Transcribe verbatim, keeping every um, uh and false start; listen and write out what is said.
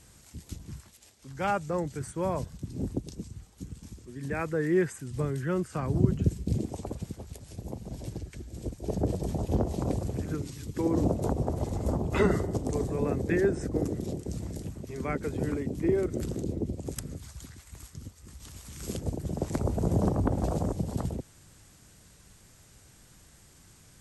Gadão, pessoal. Novilhada esse, esbanjando saúde. Filhos de touro, touros holandeses com, em vacas de leiteiro.